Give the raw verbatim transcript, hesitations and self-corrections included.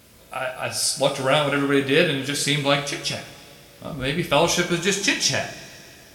I, I looked around what everybody did, and it just seemed like chit-chat. Well, maybe fellowship is just chit-chat.